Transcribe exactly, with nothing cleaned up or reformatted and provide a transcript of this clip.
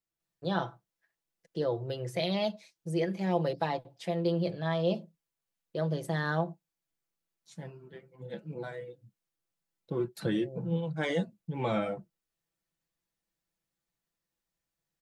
nhá. Kiểu mình sẽ diễn theo mấy bài trending hiện nay ấy. Thì ông thấy sao? Trending hiện nay tôi thấy cũng hay á, nhưng mà